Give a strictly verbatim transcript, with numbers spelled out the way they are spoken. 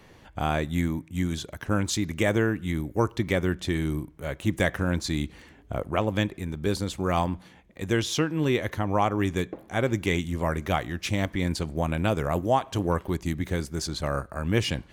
Uh, you use a currency together. You work together to uh, keep that currency uh, relevant in the business realm. There's certainly a camaraderie that out of the gate you've already got. You're champions of one another. I want to work with you because this is our, our mission.